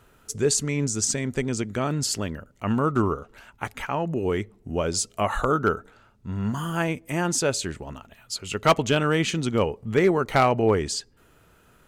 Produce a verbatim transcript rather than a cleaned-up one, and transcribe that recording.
This means the same thing as a gunslinger, a murderer. A cowboy was a herder. My ancestors, well, not ancestors, a couple generations ago, they were cowboys.